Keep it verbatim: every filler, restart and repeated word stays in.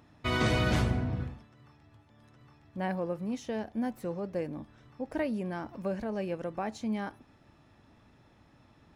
Найголовніше на цю годину. Україна виграла Євробачення